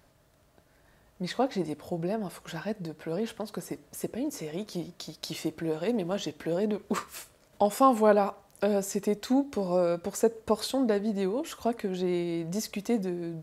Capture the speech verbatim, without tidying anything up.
Mais je crois que j'ai des problèmes, il faut que j'arrête de pleurer. Je pense que c'est, c'est pas une série qui, qui, qui fait pleurer, mais moi j'ai pleuré de ouf. Enfin voilà, euh, c'était tout pour, euh, pour cette portion de la vidéo. Je crois que j'ai discuté de,